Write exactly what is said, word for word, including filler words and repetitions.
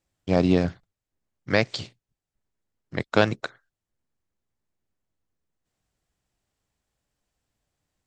Engenharia mec, mecânica.